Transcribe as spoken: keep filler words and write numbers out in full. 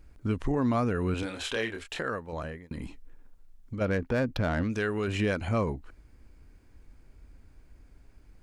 The poor mother was in a state of terrible agony, but at that time there was yet hope.